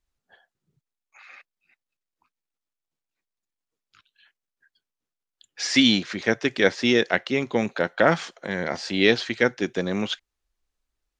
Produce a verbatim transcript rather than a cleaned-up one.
Sí, fíjate que así, e aquí en CONCACAF, eh, así es, fíjate, tenemos